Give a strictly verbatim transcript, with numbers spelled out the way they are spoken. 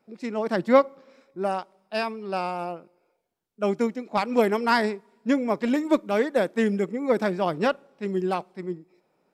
Cũng xin lỗi thầy trước là em là đầu tư chứng khoán mười năm nay, nhưng mà cái lĩnh vực đấy để tìm được những người thầy giỏi nhất thì mình lọc, thì mình